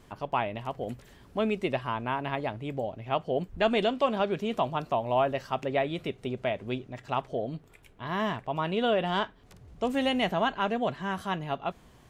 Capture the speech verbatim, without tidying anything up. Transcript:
เข้าไปนะครับผมไม่มีติดฐานะนะฮะอย่างที่บอกนะครับผมดาเมจเริ่มต้นนะครับอยู่ที่ สองพันสองร้อย เลยครับระยะยี่สิบตีแปดวินะครับผมอ่าประมาณนี้เลยนะฮะตัวฟิเลนเนี่ยสามารถอัพได้หมดห้าขั้นนะครับ